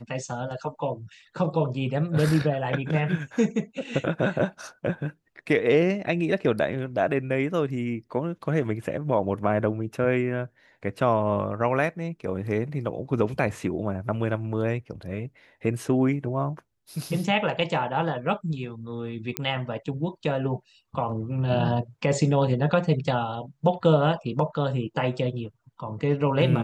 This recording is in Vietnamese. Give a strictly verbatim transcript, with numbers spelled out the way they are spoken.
tại sợ là không còn không còn gì để để đi về lại Việt Nam. Kiểu ấy, anh nghĩ là kiểu đã đã đến đấy rồi thì có có thể mình sẽ bỏ một vài đồng mình chơi ờ, cái trò roulette ấy, kiểu như thế thì nó cũng có giống tài xỉu mà năm mươi năm mươi, kiểu thế, hên xui đúng không? Chính xác là cái trò đó là rất nhiều người Việt Nam và Trung Quốc chơi luôn. Còn Ừ. ờ, casino thì nó có thêm trò poker á, thì poker thì Tây chơi nhiều, còn cái roulette mà